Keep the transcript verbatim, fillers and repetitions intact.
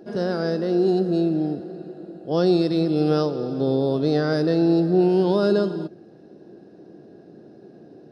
عليهم غير المغضوب عليهم ولا